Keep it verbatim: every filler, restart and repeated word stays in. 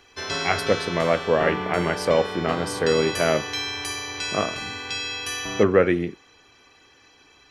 aspects of my life where I, I myself do not necessarily have um, the ready